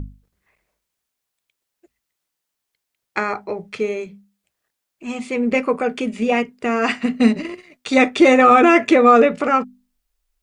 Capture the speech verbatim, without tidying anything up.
Ah, ok. Eh, se mi becco qualche zietta chiacchierona che vuole proprio